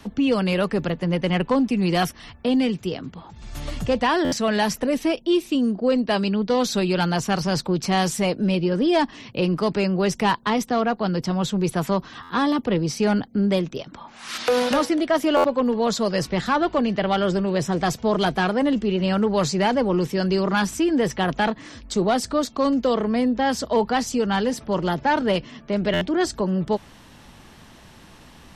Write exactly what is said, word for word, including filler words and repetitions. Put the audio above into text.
pionero que pretende tener continuidad en el tiempo. ¿Qué tal? Son las trece y cincuenta minutos. Soy Yolanda Sarsa, escuchas eh, Mediodía en COPE en Huesca a esta hora cuando echamos un vistazo a la previsión del tiempo. Nos indica cielo poco nuboso o despejado con intervalos de nubes altas por la tarde. En el Pirineo nubosidad de evolución diurna sin descartar chubascos con tormentas ocasionales por la tarde. Temperaturas con un poco